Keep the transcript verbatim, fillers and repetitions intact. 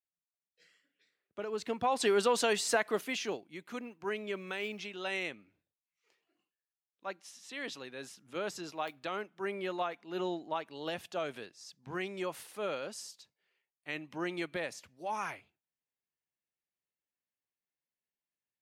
But it was compulsory. It was also sacrificial. You couldn't bring your mangy lamb. Like, seriously, there's verses like, don't bring your like little like leftovers. Bring your first and bring your best. Why?